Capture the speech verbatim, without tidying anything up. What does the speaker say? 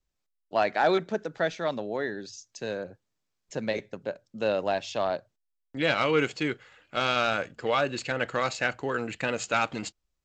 Like, I would put the pressure on the Warriors to to make the the last shot. Yeah, I would have too. Uh, Kawhi just kind of crossed half court and just kind of stopped and